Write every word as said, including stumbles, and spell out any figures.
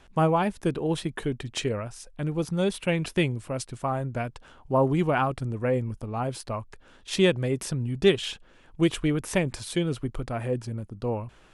My wife did all she could to cheer us, and it was no strange thing for us to find that, while we were out in the rain with the livestock, she had made some new dish, which we would scent as soon as we put our heads in at the door.